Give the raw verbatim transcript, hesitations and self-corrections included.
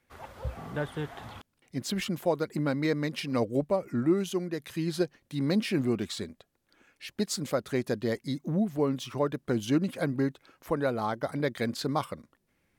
That's it. Inzwischen fordern immer mehr Menschen in Europa Lösungen der Krise, die menschenwürdig sind. Spitzenvertreter der E U wollen sich heute persönlich ein Bild von der Lage an der Grenze machen.